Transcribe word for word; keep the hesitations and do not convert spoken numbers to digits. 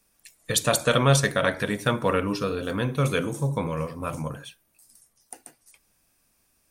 Estas termas se caracterizan por el uso de elementos de lujo como los mármoles.